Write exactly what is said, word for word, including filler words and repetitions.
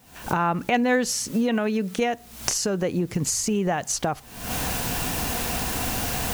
Um, and there's, you know, you get so that you can see that stuff